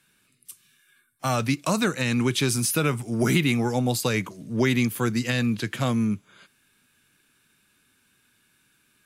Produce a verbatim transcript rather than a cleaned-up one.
Uh, the other end, which is instead of waiting, we're almost like waiting for the end to come